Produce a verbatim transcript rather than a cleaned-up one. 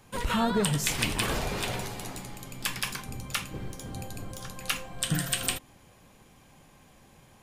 파괴했습니다.